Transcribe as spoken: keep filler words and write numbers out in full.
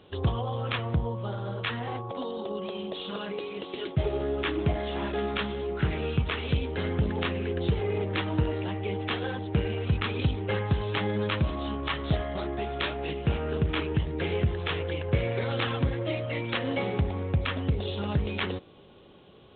All over that booty, shorty, it's your booty that's driving me crazy. But the way you check it, like it does, baby. It's a sin of attention, touch it, bump it, drop it, like the way you dance, like it. Girl, I'm addicted to you, shorty.